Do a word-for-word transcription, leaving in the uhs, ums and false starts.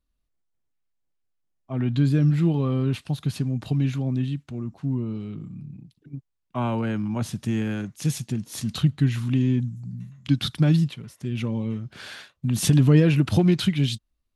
Ah, le deuxième jour, euh, je pense que c'est mon premier jour en Égypte pour le coup. euh, Ah ouais, moi c'était, euh, tu sais, c'était le c'est le truc que je voulais de toute ma vie, tu vois. C'était genre, euh, le- c'est le voyage, le premier truc.